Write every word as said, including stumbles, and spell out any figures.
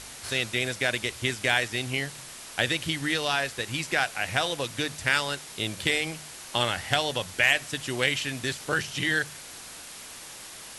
saying Dana's got to get his guys in here. I think he realized that he's got a hell of a good talent in King on a hell of a bad situation this first year.